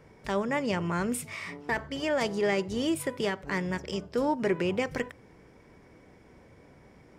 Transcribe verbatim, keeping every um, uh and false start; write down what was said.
tahunan ya Mams. Tapi lagi-lagi setiap anak itu berbeda per